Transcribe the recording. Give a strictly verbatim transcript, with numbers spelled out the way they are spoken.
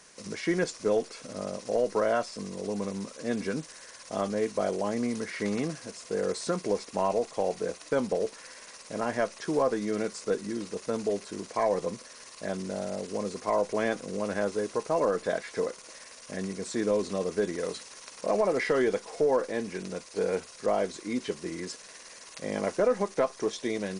A machinist-built, uh, all brass and aluminum engine uh, made by Leinie Machine. It's their simplest model called their Thimble, and I have two other units that use the Thimble to power them, and uh, one is a power plant and one has a propeller attached to it, and you can see those in other videos. But I wanted to show you the core engine that uh, drives each of these, and I've got it hooked up to a steam engine.